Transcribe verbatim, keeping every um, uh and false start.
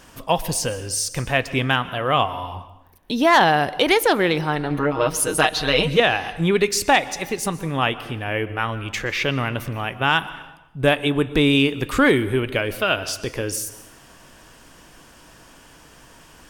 officers compared to the amount there are. Yeah, it is a really high number of officers, actually. Yeah, and you would expect, if it's something like, you know, malnutrition or anything like that, that it would be the crew who would go first, because